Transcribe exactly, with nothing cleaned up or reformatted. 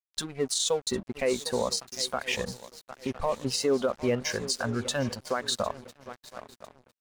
We had sorted the cave to our satisfaction. He partly sealed up the entrance and returned to Flagstaff.